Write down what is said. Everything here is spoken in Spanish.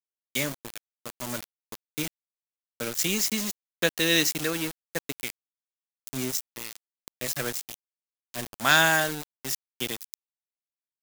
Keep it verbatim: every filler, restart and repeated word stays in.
tiempo, no me lo pero sí, sí, sí, traté de decirle, oye, fíjate que y este, quería saber si algo mal, si quieres